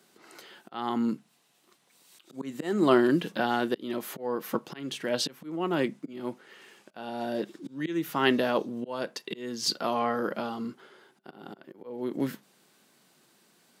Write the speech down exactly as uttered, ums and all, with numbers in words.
Um, we then learned uh, that, you know, for, for plane stress, if we want to, you know, uh, really find out what is our, um, uh, well, we, we've,